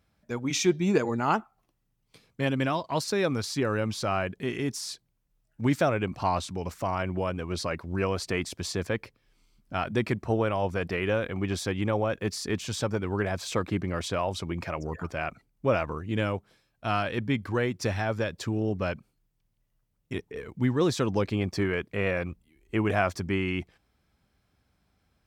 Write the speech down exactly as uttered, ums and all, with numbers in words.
that we should be that we're not? Man, I mean, I'll, I'll say on the C R M side, it's, we found it impossible to find one that was like real estate specific. Uh, they could pull in all of that data, and we just said, you know what, it's it's just something that we're going to have to start keeping ourselves, so we can kind of work yeah. with that. Whatever, you know, uh, it'd be great to have that tool, but it, it, we really started looking into it, and it would have to be